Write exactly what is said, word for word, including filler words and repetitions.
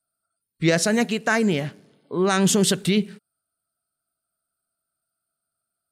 Biasanya kita ini ya langsung sedih,